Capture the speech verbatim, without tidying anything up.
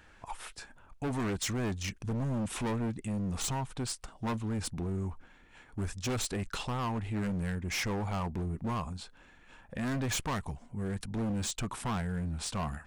Oft over its ridge the moon floated in the softest, loveliest blue, with just a cloud here and there to show how blue it was, and a sparkle where its blueness took fire in a star.